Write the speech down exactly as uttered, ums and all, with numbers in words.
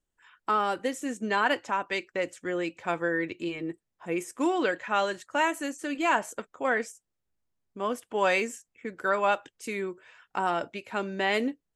Uh, this is not a topic that's really covered in high school or college classes. So yes, of course, most boys who grow up to uh, become men